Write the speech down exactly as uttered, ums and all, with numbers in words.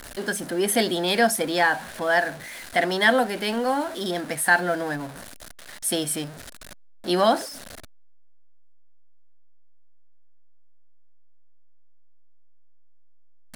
Si tuviese el dinero sería poder terminar lo que tengo y empezar lo nuevo. Sí, sí. ¿Y vos?